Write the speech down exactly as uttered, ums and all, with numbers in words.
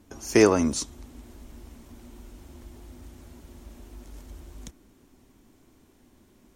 Feelings.